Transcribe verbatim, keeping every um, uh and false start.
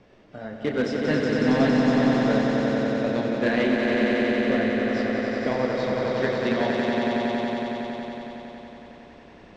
Uh, give us attentive minds for a long day, when God is drifting off.